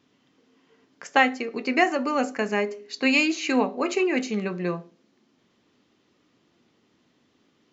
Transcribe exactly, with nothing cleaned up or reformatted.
Кстати, у тебя забыла сказать, что я еще очень-очень люблю.